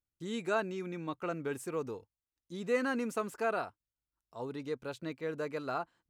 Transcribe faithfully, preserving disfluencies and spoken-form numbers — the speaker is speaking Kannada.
ಹೀಗಾ ನೀವ್ ನಿಮ್ ಮಕ್ಳನ್ ಬೆಳ್ಸಿರೋದು? ಇದೇನಾ ನಿಮ್ ಸಂಸ್ಕಾರ?! ಅವ್ರಿಗೆ ಪ್ರಶ್ನೆ ಕೇಳ್ದಾಗೆಲ್ಲ